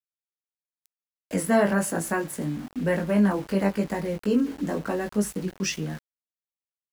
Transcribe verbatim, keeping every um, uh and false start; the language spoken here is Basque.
Ez da erraz azaltzen, berben aukeraketarekin daukalako zerikusia.